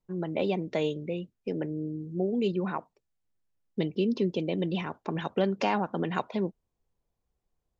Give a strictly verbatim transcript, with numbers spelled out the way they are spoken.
mình để dành tiền đi, thì mình muốn đi du học, mình kiếm chương trình để mình đi học, hoặc mình học lên cao, hoặc là mình học thêm một